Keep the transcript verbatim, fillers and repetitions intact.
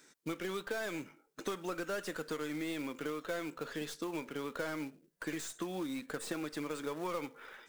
Мы привыкаем к той благодати, которую имеем, мы привыкаем ко Христу, мы привыкаем к кресту и ко всем этим разговорам.